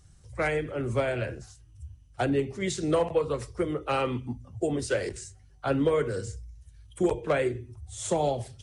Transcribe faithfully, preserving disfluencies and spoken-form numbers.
crime and violence and the increasing numbers of criminal um, homicides and murders to apply soft